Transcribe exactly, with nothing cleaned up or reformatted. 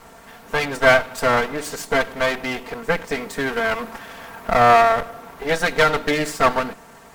things that uh, you suspect may be convicting to them. Uh, is it going to be someone